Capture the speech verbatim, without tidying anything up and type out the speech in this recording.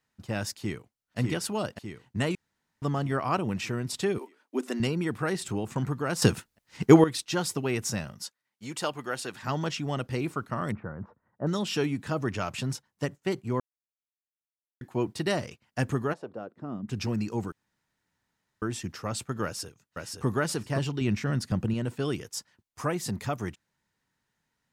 Podcast Q. And Q. Guess what? Q. Now you can them on your auto insurance too with the Name Your Price tool from Progressive. It works just the way it sounds. You tell Progressive how much you want to pay for car insurance, and they'll show you coverage options that fit your quote today at progressive dot com to join the over who trust Progressive. Progressive. Progressive Casualty Insurance Company and Affiliates. Price and coverage